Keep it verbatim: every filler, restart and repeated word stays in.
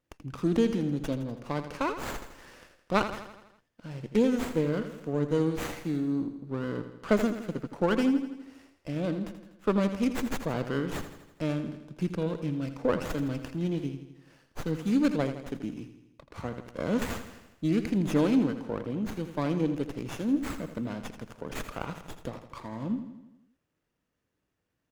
included in the general podcast, but uh, it is there for those who were present for the recording and for my paid subscribers and the people in my course and my community. So if you would like to be a part of this, you can join recordings. You'll find invitations at the magic of horsecraft dot com.